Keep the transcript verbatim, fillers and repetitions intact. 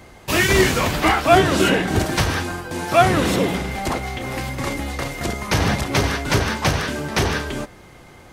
Lead the Fire Sword! Fire Sword!